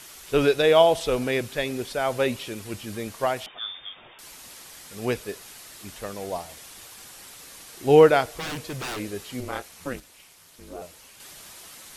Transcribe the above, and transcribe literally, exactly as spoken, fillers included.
so that they also may obtain the salvation which is in Christ, and with it, eternal life. Lord, I pray today that you might preach to us.